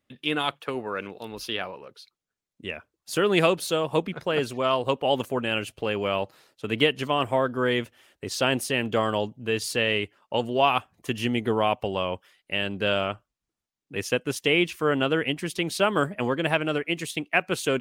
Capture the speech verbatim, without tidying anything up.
in October, and we'll, and we'll see how it looks. Yeah, certainly hope so. Hope he plays well. Hope all the 49ers play well. So they get Javon Hargrave. They sign Sam Darnold. They say au revoir to Jimmy Garoppolo. And uh, they set the stage for another interesting summer. And we're going to have another interesting episode